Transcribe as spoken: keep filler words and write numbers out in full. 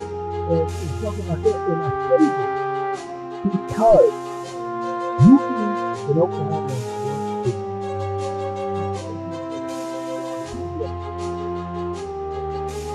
and it's something I said in my favor because you can in Oklahoma.